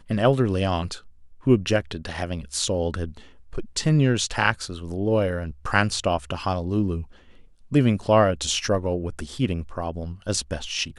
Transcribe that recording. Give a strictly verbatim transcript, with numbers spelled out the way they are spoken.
An elderly aunt, who objected to having it sold, had put ten years' taxes with a lawyer and pranced off to Honolulu, leaving Clara to struggle with the heating problem as best she could.